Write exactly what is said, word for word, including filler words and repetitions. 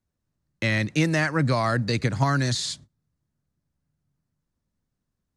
And in that regard, they could harness